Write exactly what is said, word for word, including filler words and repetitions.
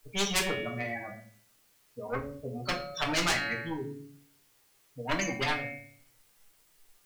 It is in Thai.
พี่ให้ผมทำไงครับเดี๋ยวผมก็ทำไม่ใหม่เลยพี่ผมว่าไม่ถูกยาก